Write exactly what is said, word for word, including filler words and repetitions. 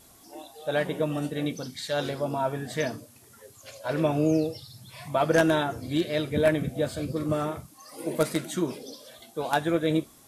તલાટી કમ મંત્રીની પરીક્ષા લેવામાં આવેલ છે। હાલમાં હું બાબરાના વી એલ ગેલાણી વિદ્યા સંકુલમાં ઉપસ્થિત છું। તો આજરોજ અહીં